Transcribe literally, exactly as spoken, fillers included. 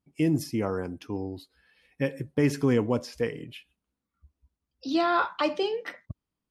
in C R M tools, basically at what stage? Yeah, I think